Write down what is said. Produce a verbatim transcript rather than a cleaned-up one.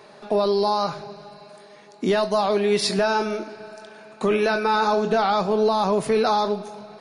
والله يضع الإسلام كلما أودعه الله في الأرض